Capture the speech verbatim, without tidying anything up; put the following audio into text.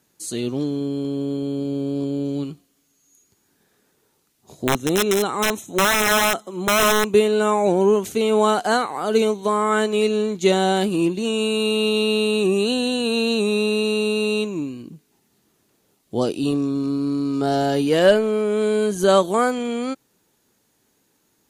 خذ العفو وأمر بالعرف وأعرض عن الجاهلين وإما ينزغن